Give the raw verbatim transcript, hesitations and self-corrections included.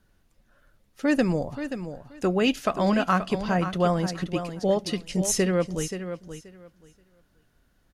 Furthermore, Furthermore, the weight for owner-occupied dwellings could be altered considerably.